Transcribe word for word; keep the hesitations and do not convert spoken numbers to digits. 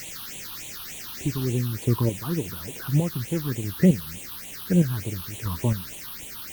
people within the so-called Bible Belt have more conservative opinions than inhabitants of California.